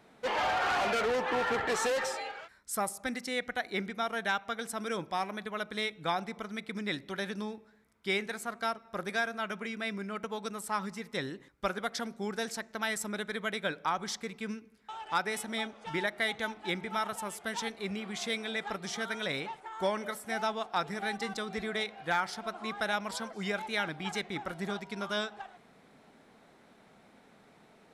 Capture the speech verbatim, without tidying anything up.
Under Rule two fifty-six. Suspend ചെയ്യപ്പെട്ട M പിമാരുടെ രാപ്പകൽ സമരവും പാർലമെന്റ് വളപ്പിലെ ഗാന്ധി പ്രതിമയ്ക്ക് മുന്നിൽ തുടരുന്നു. കേന്ദ്ര സർക്കാർ പ്രതികാര നടപടിയുമായി മുന്നോട്ടു പോകുന്ന സാഹചര്യത്തിൽ പ്രതിപക്ഷം കൂടുതൽ ശക്തമായ സമരപരിപാടികൾ ആവിഷ്കരിക്കും. അതേസമയം വിലക്കയറ്റം, എം പിമാരുടെ സസ്പെൻഷൻ എന്നീ വിഷയങ്ങളിലെ പ്രതിഷേധങ്ങളെ കോൺഗ്രസ് നേതാവ് അധീർ രഞ്ജൻ ചൗധരിയുടെ രാഷ്ട്രപത്നി പരാമർശം ഉയർത്തിയാണ് ബി ജെ പി പ്രതിരോധിക്കുന്നത്.